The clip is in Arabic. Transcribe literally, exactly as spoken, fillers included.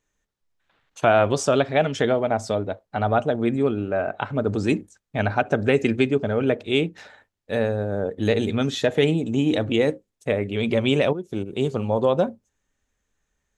فبص اقول لك حاجه، انا مش هجاوب انا على السؤال ده. انا هبعت لك فيديو لاحمد ابو زيد، يعني حتى بدايه الفيديو كان يقول لك ايه. آه ال- الامام الشافعي ليه ابيات جميله قوي في الايه في الموضوع ده.